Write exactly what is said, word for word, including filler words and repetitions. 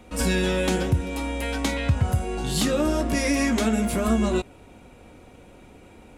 You'll be running from a